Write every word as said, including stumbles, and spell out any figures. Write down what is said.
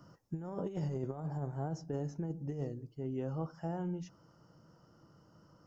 نوعی حیوان هم هست به اسم دل که یهو خر میشه